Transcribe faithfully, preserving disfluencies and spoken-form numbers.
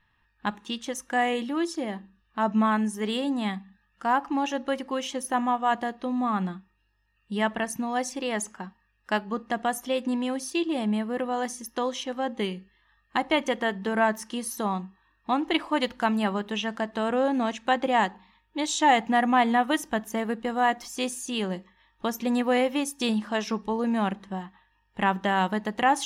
Оптическая иллюзия? Обман зрения? Как может быть гуще самого тумана? Я проснулась резко, как будто последними усилиями вырвалась из толщи воды. Опять этот дурацкий сон. Он приходит ко мне вот уже которую ночь подряд, мешает нормально выспаться и выпивает все силы. После него я весь день хожу полумертвая. Правда, в этот раз